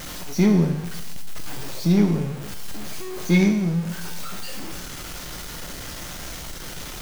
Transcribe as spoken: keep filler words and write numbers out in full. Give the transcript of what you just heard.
Силы, силы, силы.